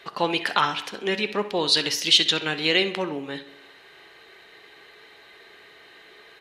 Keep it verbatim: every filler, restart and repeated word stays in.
Comic Art ne ripropose le strisce giornaliere in volume.